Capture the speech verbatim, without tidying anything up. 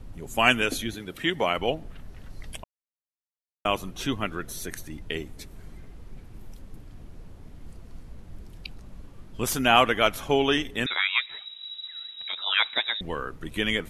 You'll find this using the Pew Bible, one thousand two hundred sixty-eight. Listen now to God's holy in word, beginning at